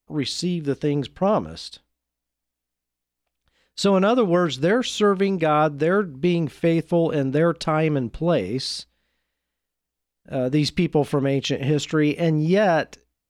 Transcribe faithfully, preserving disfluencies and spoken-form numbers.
receive the things promised. So in other words, they're serving God, they're being faithful in their time and place, uh, these people from ancient history, and yet